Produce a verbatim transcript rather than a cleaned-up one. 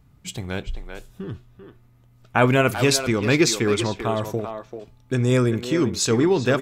Interesting that. Interesting that. Hmm. I would not have guessed the Omega Sphere was more powerful than the alien cube, so we will definitely